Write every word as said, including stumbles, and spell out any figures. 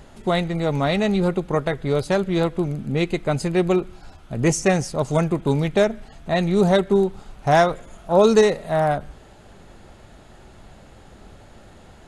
point in your mind and you have to protect yourself. You have to make a considerable uh, distance of one to two meter, and you have to have all the uh,